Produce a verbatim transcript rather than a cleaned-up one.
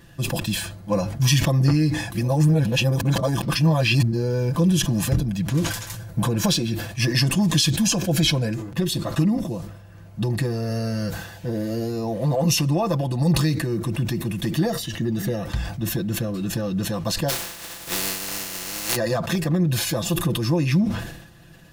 sportif, voilà. Vous suspendez, machin, agir, compte de ce que vous faites un petit peu. Encore une fois, je, je trouve que c'est tout sauf professionnel. Le club, c'est pas que nous, quoi. Donc, euh, euh, on, on se doit d'abord de montrer que, que, tout est, que tout est clair, c'est ce que vient de faire, de faire, de faire, de faire, de faire Pascal. Et, et après, quand même, de faire en sorte que notre joueur, il joue